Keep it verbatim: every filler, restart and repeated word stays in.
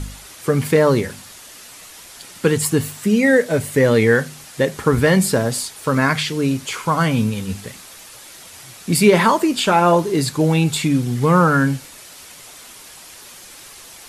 from failure. But it's the fear of failure that prevents us from actually trying anything. You see, a healthy child is going to learn